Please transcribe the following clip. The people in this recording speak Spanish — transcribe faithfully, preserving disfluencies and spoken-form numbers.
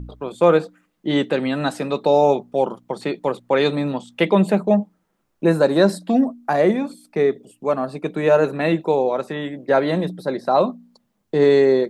los profesores y terminan haciendo todo por, por, por, por ellos mismos. ¿Qué consejo les darías tú a ellos? Que, pues, bueno, ahora sí que tú ya eres médico, ahora sí ya bien y especializado. Eh,